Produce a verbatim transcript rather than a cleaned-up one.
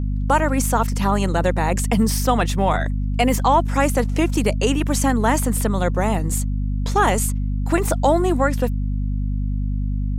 buttery soft Italian leather bags, and so much more. And is all priced at fifty to eighty percent less than similar brands. Plus, Quince only works with